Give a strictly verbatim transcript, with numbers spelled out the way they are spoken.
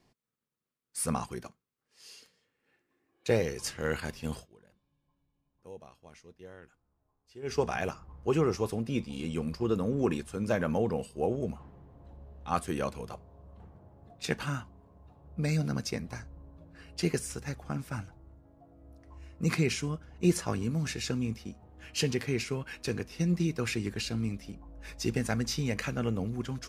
司马回道：“这词儿还挺唬人，都把话说颠了。其实说白了，不就是说从地底涌出的浓雾里存在着某种活物吗？”阿翠摇头道：“只怕没有那么简单，这个词太宽泛了。你可以说一草一木是生命体，甚至可以说整个天地都是一个生命体。即便咱们亲眼看到了浓雾中